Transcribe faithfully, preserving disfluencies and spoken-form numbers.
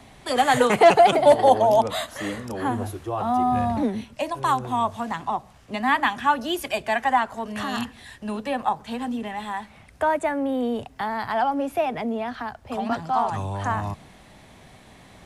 ตื่นแล้วล่ะลูกโอ้โหแบบเสียงหนูแบบสุดยอดจริงเลยเอ๊ะต้องเปล่าพอพอหนังออกเนี่ยนะหนังเข้ายี่สิบเอ็ดกรกฎาคมนี้หนูเตรียมออกเทปทันทีเลยไหมคะก็จะมีอัลบั้มพิเศษอันนี้ค่ะเพลงประกอบค่ะ